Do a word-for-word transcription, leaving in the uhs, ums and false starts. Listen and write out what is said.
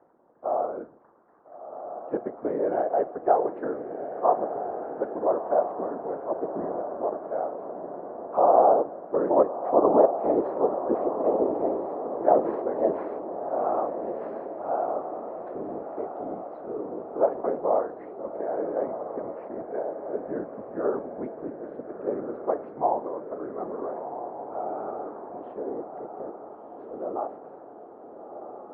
uh, typically, and I, I forgot what your common liquid water pads were, how big were your liquid water pads? Uh, for, for, for the wet case, for the fishing tank case, yeah, this is, um, it's uh, two fifty to, that's quite large. Okay, I, I can see that. Your, your weekly precipitating was quite small, though, if I remember right. Uh, I'm sure you picked it for the last